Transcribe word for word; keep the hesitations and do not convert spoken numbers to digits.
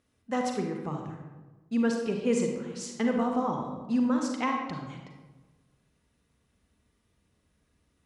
That's for your father. You must get his advice, and above all, you must act on it.